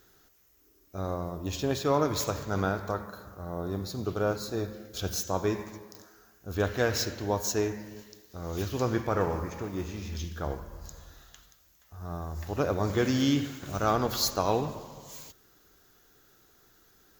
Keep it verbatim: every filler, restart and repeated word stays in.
Ještě než si ho ale vyslechneme, tak je myslím dobré si představit, v jaké situaci, jak to tam vypadalo, když to Ježíš říkal. Podle evangelií ráno vstal